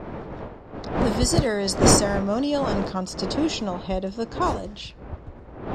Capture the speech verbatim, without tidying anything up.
The Visitor is the ceremonial and constitutional head of the college.